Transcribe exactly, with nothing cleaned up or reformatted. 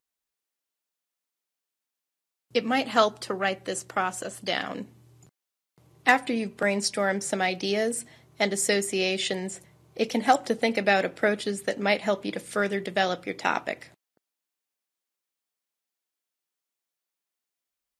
It might help to write this process down. After you've brainstormed some ideas and associations, it can help to think about approaches that might help you to further develop your topic.